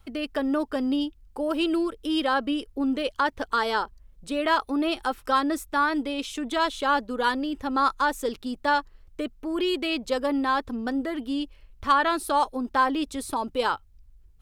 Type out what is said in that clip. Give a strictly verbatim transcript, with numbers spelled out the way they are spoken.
दे कन्नो कन्नी कोहिनूर हीरा बी उं'दे हत्थ आया, जेह्‌ड़ा उ'नें अफगानिस्तान दे शुजा शाह दुरानी थमां हासल कीता ते पुरी दे जगन्नाथ मंदर गी ठारां सौ उनताली च सौंपेआ।